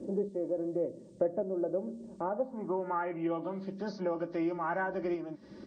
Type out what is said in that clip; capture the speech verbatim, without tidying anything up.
ചന്ദ്രശേഖറിന്റെ പെട്ടെന്നുള്ളതും ആകസ്മികവുമായ വിയോഗം ഫിറ്റ്നസ് ലോകത്തെയും ആരാധകരെയും